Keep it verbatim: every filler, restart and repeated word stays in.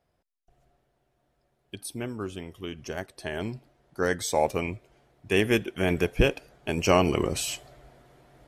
Its members include Jack Tan, Greg Salton, David Van de Pitte and John Lewis.